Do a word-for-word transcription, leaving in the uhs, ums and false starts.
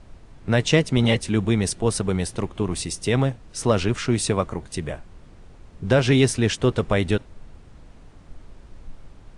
Начать менять любыми способами структуру системы, сложившуюся вокруг тебя. Даже если что-то пойдет